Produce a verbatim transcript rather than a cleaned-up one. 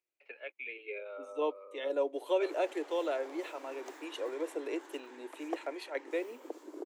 الاكل بالظبط. يعني لو بخار الاكل طالع الريحه ما عجبتنيش، او مثلا لقيت ان في ريحه مش عجباني،